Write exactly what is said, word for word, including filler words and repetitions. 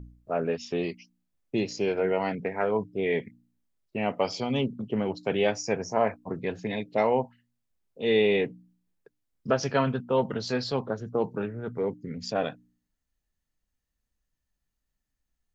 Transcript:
Vale, sí. Sí, sí, exactamente. Es algo que, que me apasiona y que me gustaría hacer, ¿sabes? Porque al fin y al cabo, eh, básicamente todo proceso, casi todo proceso se puede optimizar.